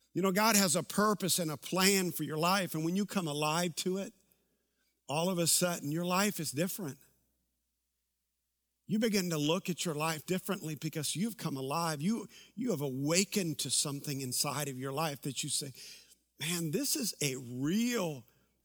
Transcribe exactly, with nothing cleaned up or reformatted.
You know, God has a purpose and a plan for your life. And when you come alive to it, all of a sudden your life is different. You begin to look at your life differently because you've come alive. You, you have awakened to something inside of your life that you say, man, this is a real